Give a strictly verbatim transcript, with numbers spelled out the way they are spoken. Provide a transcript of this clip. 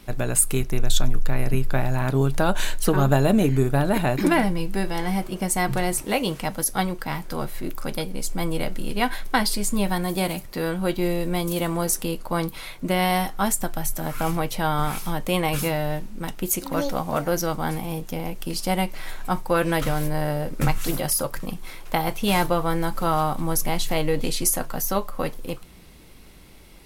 Ebben lesz két éves anyukája, Réka elárulta, szóval ha. vele még bőven lehet? Vele még bőven lehet, igazából ez leginkább az anyukától függ, hogy egyrészt mennyire bírja, másrészt nyilván a gyerektől, hogy ő mennyire mozgékony, de azt tapasztaltam, hogyha ha tényleg már picikortól hordozva van egy kisgyerek, akkor nagyon meg tudja szokni. Tehát hiába vannak a mozgásfejlődési szakaszok, hogy épp